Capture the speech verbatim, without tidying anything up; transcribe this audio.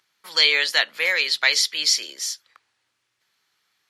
layers that varies by species.